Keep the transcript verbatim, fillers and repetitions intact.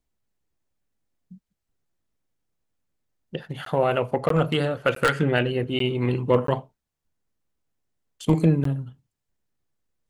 يعني هو لو فكرنا فيها فالفئات المالية دي من بره، بس ممكن